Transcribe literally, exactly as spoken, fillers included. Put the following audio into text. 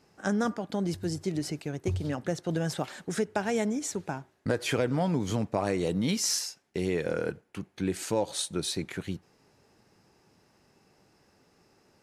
un important dispositif de sécurité qui est mis en place pour demain soir. Vous faites pareil à Nice ou pas ? Naturellement, nous faisons pareil à Nice et euh, toutes les forces de sécurité